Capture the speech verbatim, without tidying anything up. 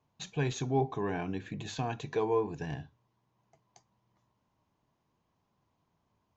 Nice place to walk around if you decide to go over there.